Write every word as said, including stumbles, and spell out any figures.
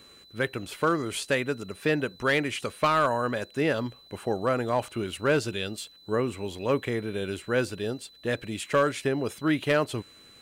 The victims further stated the defendant brandished a firearm at them before running off to his residence. Rose was located at his residence. Deputies charged him with three counts of